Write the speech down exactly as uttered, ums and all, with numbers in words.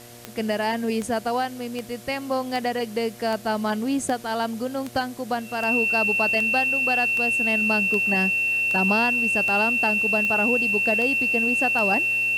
Kendaraan wisatawan mimiti tembong ngadareg ke Taman Wisata Alam Gunung Tangkuban Parahu Kabupaten Bandung Barat Pesenen Mangkukna. Taman Wisata Alam Tangkuban Parahu dibuka deui pikeun wisatawan